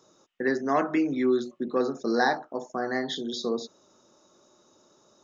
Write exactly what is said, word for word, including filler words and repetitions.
It is not being used because of a lack of financial resources.